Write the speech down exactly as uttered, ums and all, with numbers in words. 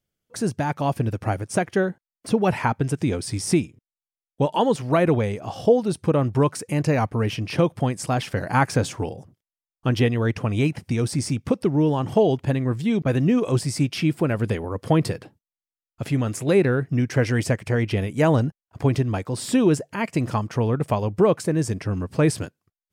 is back off into the private sector, so what happens at the O C C? Well, almost right away, a hold is put on Brooks' anti-Operation Choke Point slash fair access rule. On January twenty-eighth, the O C C put the rule on hold pending review by the new O C C chief whenever they were appointed. A few months later, new Treasury Secretary Janet Yellen appointed Michael Hsu as acting comptroller to follow Brooks and his interim replacement.